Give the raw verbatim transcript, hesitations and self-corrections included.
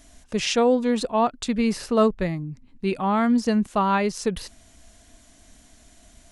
The shoulders ought to be sloping. The arms and thighs should